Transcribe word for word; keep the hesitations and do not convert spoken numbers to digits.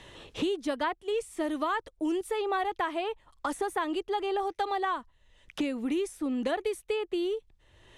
ही जगातली सर्वात उंच इमारत आहे असं सांगितलं गेलं होतं मला. केवढी सुंदर दिसतेय ती!